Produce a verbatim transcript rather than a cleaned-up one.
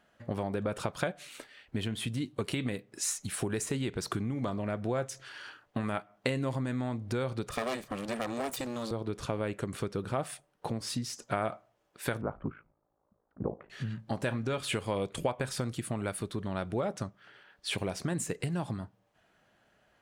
On va en débattre après. Mais je me suis dit, ok, mais il faut l'essayer parce que nous, ben, dans la boîte, on a énormément d'heures de travail. Enfin, je veux dire, la moitié de nos heures de travail comme photographe consiste à faire de la retouche. Donc, mmh. en termes d'heures sur euh, trois personnes qui font de la photo dans la boîte, sur la semaine, c'est énorme.